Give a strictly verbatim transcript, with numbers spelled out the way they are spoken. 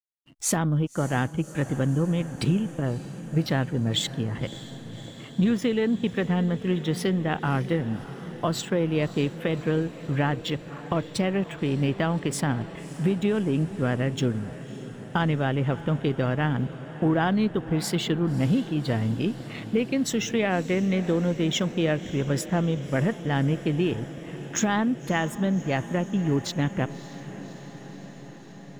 सामूहिक और आर्थिक प्रतिबंधों में ढील पर विचार विमर्श किया है। न्यूजीलैंड की प्रधानमंत्री जसिंडा आर्डर्न ऑस्ट्रेलिया के फेडरल, राज्य और टेरिटरी नेताओं के साथ वीडियो लिंक द्वारा जुड़ी। आने वाले हफ्तों के दौरान उड़ानें तो फिर से शुरू नहीं की जाएंगी, लेकिन सुश्री आर्डर्न ने दोनों देशों की अर्थव्यवस्था में बढ़त लाने के लिए ट्रांस-टास्मैन यात्रा की योजना का